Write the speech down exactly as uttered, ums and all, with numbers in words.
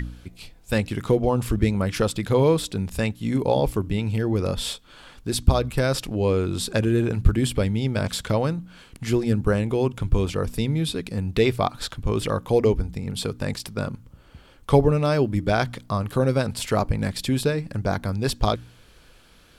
Thank you to Coborn for being my trusty co-host, and thank you all for being here with us. This podcast was edited and produced by me, Max Cohen. Julian Brandgold composed our theme music, and Dave Fox composed our cold open theme, so thanks to them. Coborn and I will be back on Current Events dropping next Tuesday, and back on this podcast.